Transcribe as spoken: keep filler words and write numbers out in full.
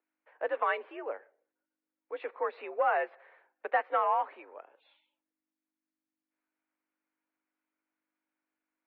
A divine healer. Which of course he was, but that's not all he was.